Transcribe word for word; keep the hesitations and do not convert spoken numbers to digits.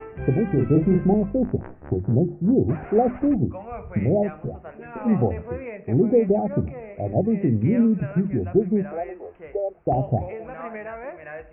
to make your business more efficient, which makes you less busy. Mail checks, invoices, legal documents, and everything you need to keep your business running with Stamps dot com.